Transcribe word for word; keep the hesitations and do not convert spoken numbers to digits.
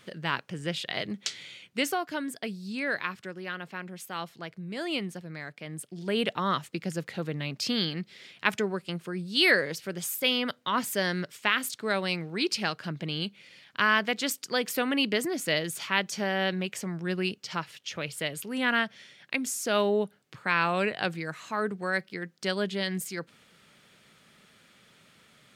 that position. This all comes a year after Liana found herself, like millions of Americans, laid off because of covid nineteen after working for years for the same awesome, fast-growing retail company uh, that just, like so many businesses, had to make some really tough choices. Liana, I'm so proud of your hard work, your diligence, your